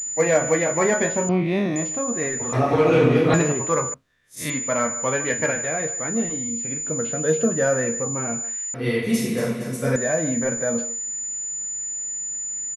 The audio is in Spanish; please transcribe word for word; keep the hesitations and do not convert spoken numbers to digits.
Voy a, voy a, voy a pensar muy bien en esto de los planes de futuro. Y para poder viajar allá a España y seguir conversando esto ya de forma eh, física, estar allá y verte a los